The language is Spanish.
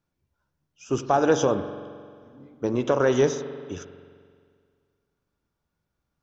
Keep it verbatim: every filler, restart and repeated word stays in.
Sus padres son Benito Reyes y